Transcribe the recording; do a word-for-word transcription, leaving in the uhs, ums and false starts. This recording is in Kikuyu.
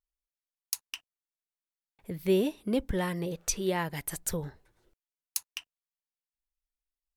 Thĩ nĩ planet ya gatatũ.